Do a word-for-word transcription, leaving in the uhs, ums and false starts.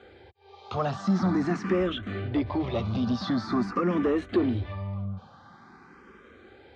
Pour la saison des asperges, découvre la délicieuse sauce hollandaise Tommy.